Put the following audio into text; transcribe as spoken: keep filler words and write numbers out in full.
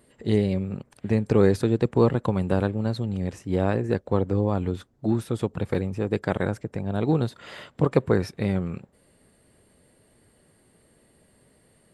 Em, dentro de esto yo te puedo recomendar algunas universidades de acuerdo a los gustos o preferencias de carreras que tengan algunos, porque pues em,